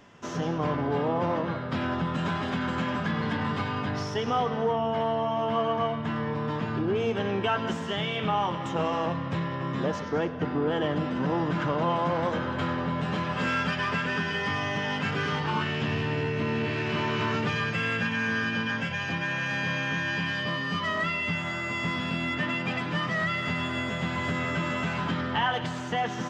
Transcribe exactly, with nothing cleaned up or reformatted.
Same old war, same old war. You even got the same old talk. Let's break the bread and pull the cord. Alex says